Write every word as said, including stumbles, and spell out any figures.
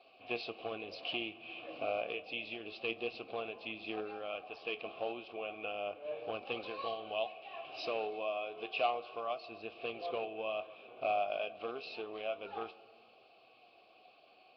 Discipline is key. Uh, it's easier to stay disciplined. It's easier uh, to stay composed when uh, when things are going well. So uh, the challenge for us is if things go uh, uh, adverse or we have adverse